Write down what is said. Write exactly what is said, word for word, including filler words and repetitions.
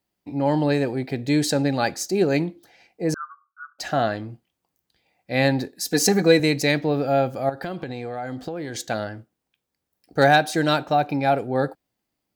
normally that we could do something like stealing is time. And specifically the example of, of our company or our employer's time. Perhaps you're not clocking out at work